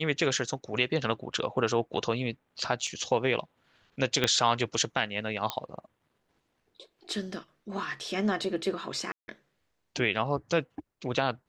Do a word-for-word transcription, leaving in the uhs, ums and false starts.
因为这个事儿从骨裂变成了骨折，或者说骨头因为它取错位了，那这个伤就不是半年能养好的了。真的，哇，天哪，这个这个好吓人。对，然后但我家